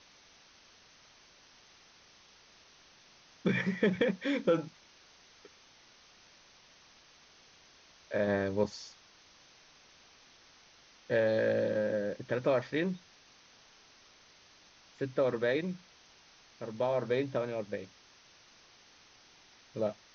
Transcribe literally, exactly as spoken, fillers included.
طب، آه بص، آه تلاتة وعشرين، ستة وأربعين، أربعة وأربعين، تمانية وأربعين. لا.